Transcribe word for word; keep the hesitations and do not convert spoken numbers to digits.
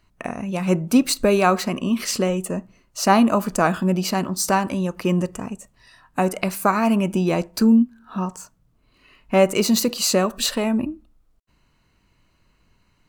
uh, ja, het diepst bij jou zijn ingesleten, zijn overtuigingen die zijn ontstaan in jouw kindertijd. Uit ervaringen die jij toen had. Het is een stukje zelfbescherming.